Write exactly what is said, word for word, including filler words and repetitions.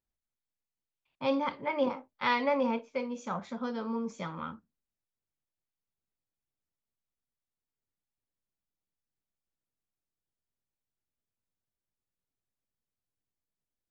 哎，那那你还啊，那你还记得你小时候的梦想吗？